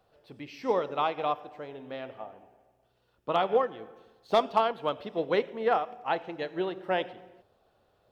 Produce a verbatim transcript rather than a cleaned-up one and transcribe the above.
to be sure that I get off the train in Mannheim. But I warn you, sometimes when people wake me up, I can get really cranky.